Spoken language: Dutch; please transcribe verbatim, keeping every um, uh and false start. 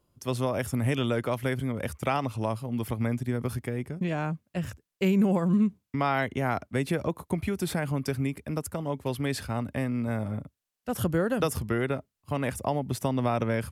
Het was wel echt een hele leuke aflevering. We hebben echt tranen gelachen om de fragmenten die we hebben gekeken. Ja, echt enorm. Maar ja, weet je, ook computers zijn gewoon techniek. En dat kan ook wel eens misgaan. En uh, dat gebeurde. Dat gebeurde. Gewoon echt allemaal bestanden waren weg.